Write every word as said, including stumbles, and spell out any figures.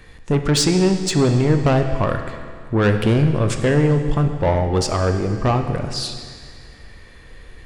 They proceeded to a nearby park, where a game of aerial punt ball was already in progress.